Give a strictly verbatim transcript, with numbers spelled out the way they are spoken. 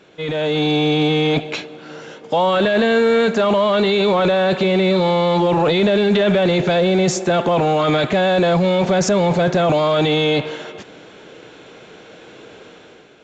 إليك قال لن تراني ولكن انظر إلى الجبل فإن استقر مكانه فسوف تراني